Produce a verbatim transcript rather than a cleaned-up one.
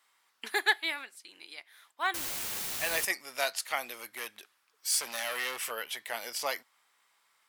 You haven't seen it yet. One. And I think that that's kind of a good scenario for it to kind of... It's like